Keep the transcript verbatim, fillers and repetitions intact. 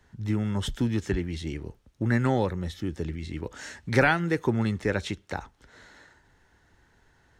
di uno studio televisivo, un enorme studio televisivo, grande come un'intera città.